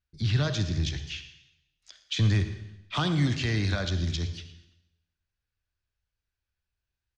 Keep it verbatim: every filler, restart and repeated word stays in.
ihraç edilecek. Şimdi hangi ülkeye ihraç edilecek?